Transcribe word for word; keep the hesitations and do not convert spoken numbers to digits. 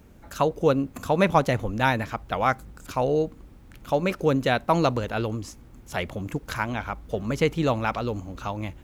เขาควรเขาไม่พอใจผมได้นะครับแต่ว่าเขาเขาไม่ควรจะต้องระเบิดอารมณ์ใส่ผมทุกครั้งอะครับผมไม่ใช่ที่รองรับอารมณ์ของเขาไง